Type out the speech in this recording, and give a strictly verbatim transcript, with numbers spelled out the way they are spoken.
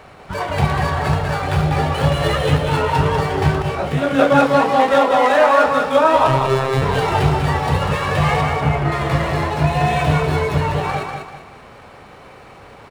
Il n'y a pas encore vendeur dans l'air là ce soir.